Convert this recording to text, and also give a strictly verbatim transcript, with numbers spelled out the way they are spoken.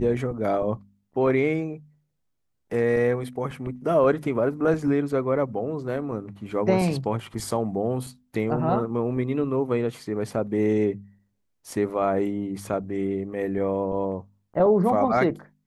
ia jogar, ó. Porém, é um esporte muito da hora e tem vários brasileiros agora bons, né, mano? Que jogam esse Tem. esporte que são bons. Tem uma, Aham. um menino novo aí, acho que você vai saber, você vai saber melhor É o João falar. Fonseca.